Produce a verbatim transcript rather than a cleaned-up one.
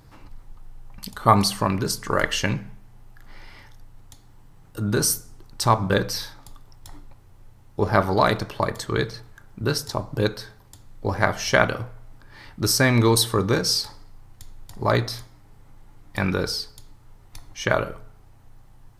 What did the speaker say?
comes from this direction, this top bit will have light applied to it, this top bit will have shadow. The same goes for this light and this shadow.